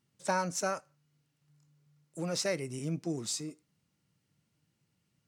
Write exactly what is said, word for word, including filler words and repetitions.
Stanza una serie di impulsi